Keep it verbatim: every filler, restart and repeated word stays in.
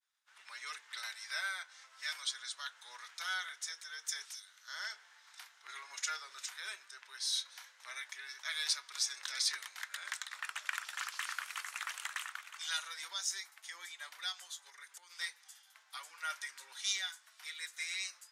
con mayor claridad, ya no se les va a cortar, etcétera, etcétera. ¿eh? Pues lo he mostrado a nuestro gerente, pues, para que haga esa presentación. ¿eh? Y la radiobase que hoy inauguramos corresponde a una tecnología L T E